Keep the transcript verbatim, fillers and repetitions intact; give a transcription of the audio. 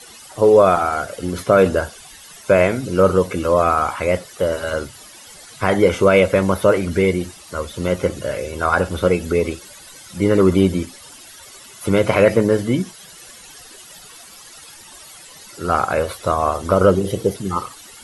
هو الستايل ده، فاهم؟ اللي هو الروك، اللي هو حاجات آه، هاديه شويه، فاهم؟ مسار اجباري، لو سمعت ال- يعني لو عارف مسار اجباري، دينا الوديدي، سمعت حاجات للناس دي؟ لا يا اسطى، جرب يوسف تسمع.